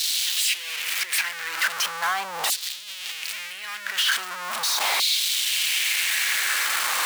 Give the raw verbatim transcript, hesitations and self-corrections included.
für Refinery neunundzwanzig mit Neon geschrieben. Ich